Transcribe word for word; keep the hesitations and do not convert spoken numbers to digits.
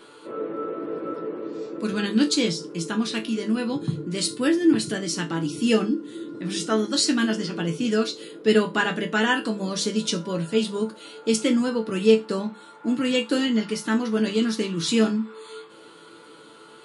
Pues buenas noches, estamos aquí de nuevo después de nuestra desaparición. Hemos estado dos semanas desaparecidos, pero para preparar, como os he dicho por Facebook, este nuevo proyecto, un proyecto en el que estamos, bueno, llenos de ilusión.